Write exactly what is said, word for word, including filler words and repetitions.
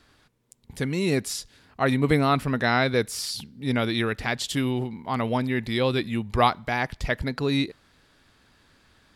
To me, it's, are you moving on from a guy that's, you know, that you're attached to on a one-year deal that you brought back technically?